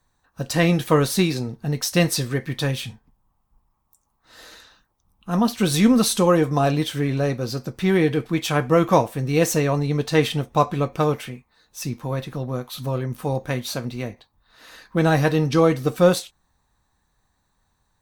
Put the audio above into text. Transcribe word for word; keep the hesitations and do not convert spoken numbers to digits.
attained for a season an extensive reputation. I must resume the story of my literary labours at the period at which I broke off in the essay on the imitation of popular poetry, see Poetical Works, Volume four, page seventy-eight, when I had enjoyed the first